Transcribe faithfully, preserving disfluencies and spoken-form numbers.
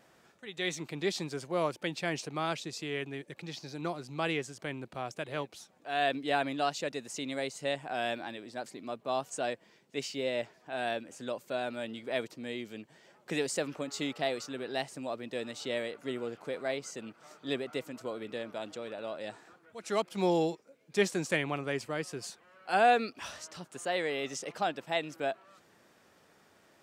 Pretty decent conditions as well. It's been changed to marsh this year, and the, the conditions are not as muddy as it's been in the past. That helps. Um, yeah, I mean, last year I did the senior race here, um, and it was an absolute mud bath. So this year um, it's a lot firmer, and you're able to move. And because it was seven point two K, which is a little bit less than what I've been doing this year, it really was a quick race and a little bit different to what we've been doing. But I enjoyed it a lot. Yeah. What's your optimal distance then in one of these races? Um, it's tough to say really. It, just, it kind of depends, but.